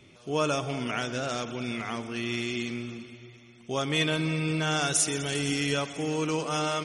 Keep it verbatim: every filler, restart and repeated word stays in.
ولهم عذاب عظيم. ومن الناس من يقول آمين